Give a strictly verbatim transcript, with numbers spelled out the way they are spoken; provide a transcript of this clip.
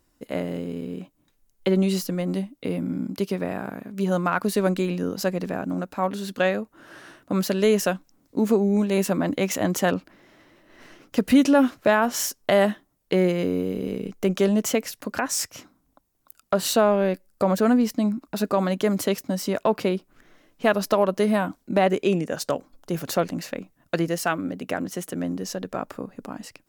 af, af det nye testamente. Øhm, det kan være, vi havde Markus evangeliet, og så kan det være nogle af Paulus' breve, hvor man så læser, uge for uge læser man x antal kapitler, vers af øh, den gældende tekst på græsk. Og så øh, går man til undervisning, og så går man igennem teksten og siger, okay, her der står der det her. Hvad er det egentlig, der står? Det er fortolkningsfag. Og det er det samme med det gamle testamente, så er det bare på hebraisk.